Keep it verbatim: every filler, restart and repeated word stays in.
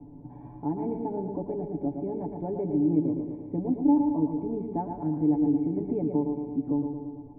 Ha analizado en COPE la situación actual del viñedo. Se muestra optimista ante la previsión del tiempo y con